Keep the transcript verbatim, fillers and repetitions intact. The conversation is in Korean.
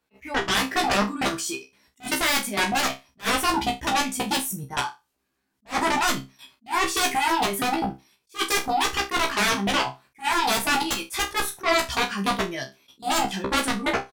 대표 마이클 머그로 역시 주지사의 제안에 나선 비판을 제기했습니다. 머그로는 뉴욕시의 교육 예산은 실제 공립학교로 가야 하며 교육 예산이 차터스쿨로 더 가게 되면 이는 결과적으로